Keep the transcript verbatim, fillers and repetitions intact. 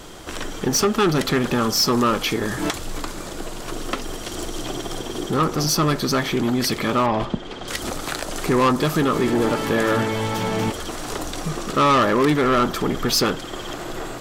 And sometimes I turn it down so much here. No, it doesn't sound like there's actually any music at all. Okay, well I'm definitely not leaving that up there. Alright, we'll leave it around twenty percent.